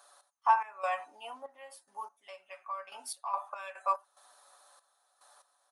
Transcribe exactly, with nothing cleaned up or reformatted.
However, numerous bootleg recordings offer a